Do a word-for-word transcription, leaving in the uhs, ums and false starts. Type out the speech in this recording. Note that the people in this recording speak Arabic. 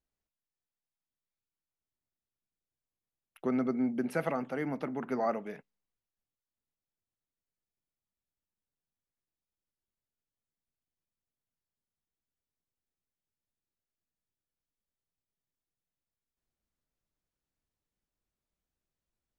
كنا بن- بنسافر عن طريق مطار برج العرب يعني.